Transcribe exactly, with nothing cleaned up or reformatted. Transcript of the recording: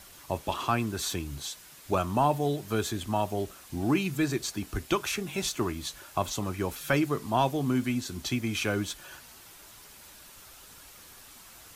of Behind the Scenes, where Marvel versus. Marvel revisits the production histories of some of your favorite Marvel movies and T V shows.